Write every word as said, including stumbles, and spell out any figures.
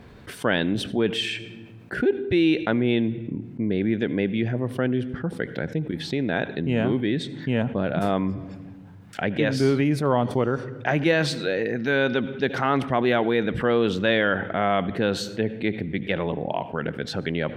friends, which could be, I mean, maybe that maybe you have a friend who's perfect. I think we've seen that in yeah. movies. Yeah. But um, I guess in movies or on Twitter. I guess the the, the cons probably outweigh the pros there uh, because it could be, get a little awkward if it's hooking you up